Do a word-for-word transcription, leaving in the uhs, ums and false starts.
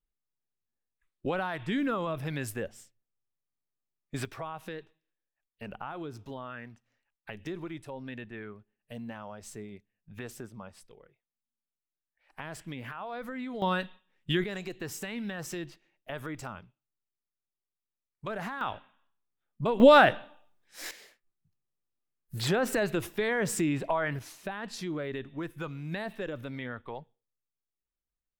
What I do know of him is this. He's a prophet, and I was blind. I did what he told me to do, and now I see. This is my story. Ask me however you want. You're going to get the same message every time. But how? But what? Just as the Pharisees are infatuated with the method of the miracle,